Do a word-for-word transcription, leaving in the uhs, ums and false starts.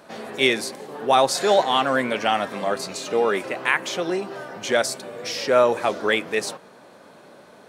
is, while still honoring the Jonathan Larson story, to actually just show how great this